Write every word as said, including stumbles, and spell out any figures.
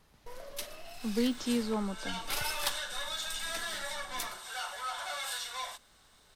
выйти из омута